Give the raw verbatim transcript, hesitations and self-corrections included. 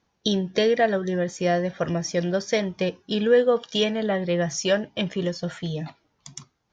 Integra la Universidad de Formación Docente y luego obtiene la agregación en Filosofía.